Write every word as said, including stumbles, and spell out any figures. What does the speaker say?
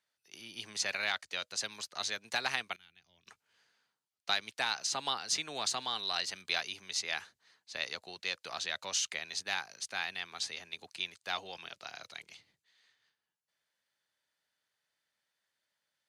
ihmisen reaktioita, semmoista asiat, mitä lähempänä ne on. Tai mitä sama, sinua samanlaisempia ihmisiä se joku tietty asia koskee, niin sitä, sitä enemmän siihen niin kuin kiinnittää huomiota jotenkin.